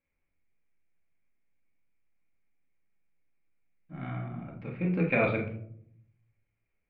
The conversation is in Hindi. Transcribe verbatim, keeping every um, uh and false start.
हाँ, तो फिर तो क्या हो सकता।